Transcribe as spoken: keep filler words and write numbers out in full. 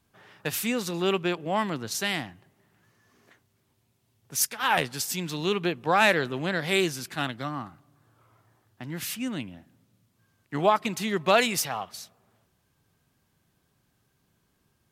It feels a little bit warmer, the sand. The sky just seems a little bit brighter. The winter haze is kind of gone. And you're feeling it. You're walking to your buddy's house.